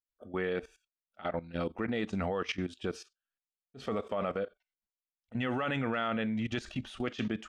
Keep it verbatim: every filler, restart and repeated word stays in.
with, I don't know, grenades and horseshoes, just, just for the fun of it. And you're running around and you just keep switching between